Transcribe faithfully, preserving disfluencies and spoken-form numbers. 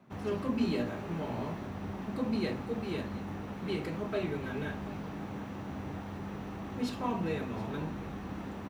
เราก็เบียดอ่ะคุณหมอก็เบียดก็เบียดเบียดกันเข้าไปอยู่อย่างนั้นอ่ะไม่ชอบเลยอ่ะหมอมัน